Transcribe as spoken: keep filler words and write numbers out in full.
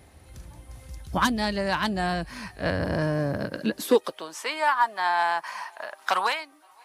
وعندنا عندنا السوق التونسيه، عندنا قروان.